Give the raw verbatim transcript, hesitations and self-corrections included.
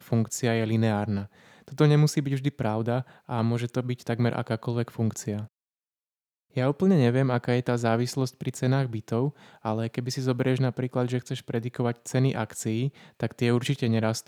funkcia je lineárna. Toto nemusí byť vždy pravda a môže to byť takmer akákoľvek funkcia. Ja úplne neviem, aká je tá závislosť pri cenách bytov, ale keby si zoberieš napríklad, že chceš predikovať ceny akcií, tak tie určite nerastú